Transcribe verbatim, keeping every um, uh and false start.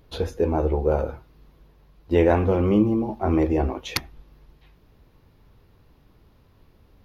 es de madrugada, llegando al mínimo a medianoche.